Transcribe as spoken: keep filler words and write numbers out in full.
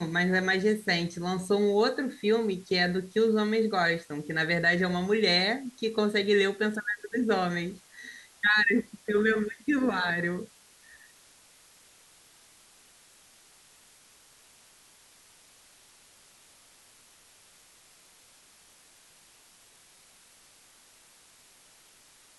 mas é mais recente. Lançou um outro filme que é do que os homens gostam, que na verdade é uma mulher que consegue ler o pensamento dos homens. Cara, esse filme é muito hilário.